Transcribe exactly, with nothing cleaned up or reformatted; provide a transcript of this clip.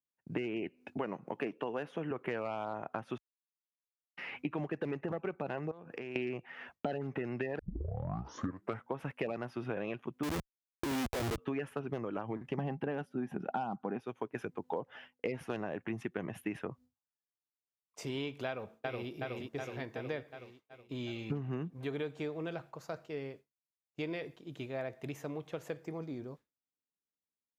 de, bueno, ok, todo eso es lo que va a suceder. Y como que también te va preparando eh, para entender ciertas cosas que van a suceder en el futuro. Y cuando tú ya estás viendo las últimas entregas, tú dices, ah, por eso fue que se tocó eso en la del Príncipe Mestizo. Sí, claro, claro, y, claro, y empiezas claro, a entender. Claro, claro, y uh-huh. yo creo que una de las cosas que tiene y que caracteriza mucho al séptimo libro